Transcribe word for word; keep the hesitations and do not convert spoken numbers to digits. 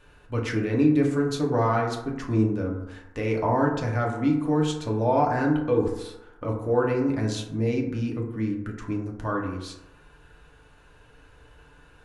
But should any difference arise between them, they are to have recourse to law and oaths, according as may be agreed between the parties.